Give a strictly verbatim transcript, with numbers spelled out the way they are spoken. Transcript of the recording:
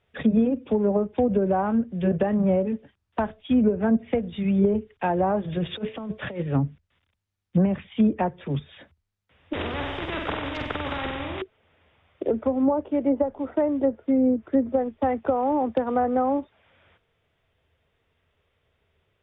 Priez pour le repos de l'âme de Daniel, parti le vingt-sept juillet à l'âge de soixante-treize ans. Merci à tous. Pour moi qui ai des acouphènes depuis plus de vingt-cinq ans en permanence,